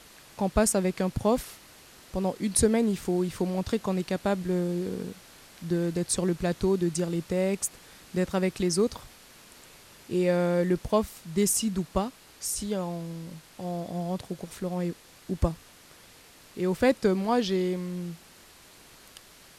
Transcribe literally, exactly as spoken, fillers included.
qu'on passe avec un prof. Pendant une semaine, il faut, il faut montrer qu'on est capable de, d'être sur le plateau, de dire les textes, d'être avec les autres. Et euh, le prof décide ou pas si on, on, on rentre au cours Florent et, ou pas. Et au fait, moi, j'ai,